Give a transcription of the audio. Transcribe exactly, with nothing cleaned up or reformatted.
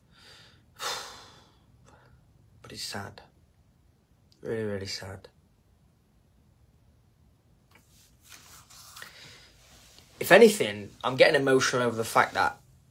But it's sad. Really, really sad. If anything, I'm getting emotional over the fact that